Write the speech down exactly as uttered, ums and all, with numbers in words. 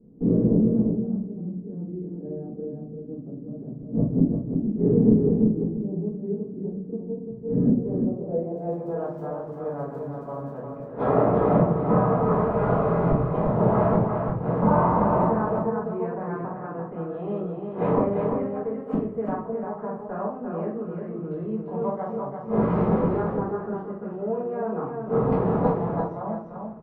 Convocação, convocação, testemunha, não.